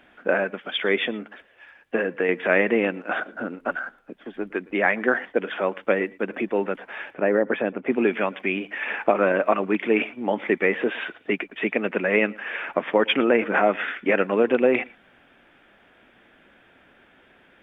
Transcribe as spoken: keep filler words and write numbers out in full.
uh, the frustration, the the anxiety, and and, and it was the, the anger that is felt by, by the people that, that I represent, the people who've gone to me on a on a weekly, monthly basis seek, seeking a delay, and unfortunately we have yet another delay.